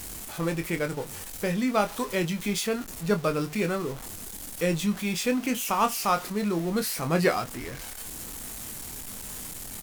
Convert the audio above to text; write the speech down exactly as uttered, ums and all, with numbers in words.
हमें दिखेगा। देखो पहली बात तो एजुकेशन जब बदलती है ना ब्रो, एजुकेशन के साथ साथ में लोगों में समझ आती है।